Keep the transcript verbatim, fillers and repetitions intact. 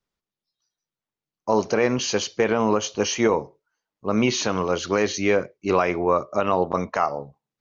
El tren s'espera en l'estació, la missa en l'església i l'aigua en el bancal.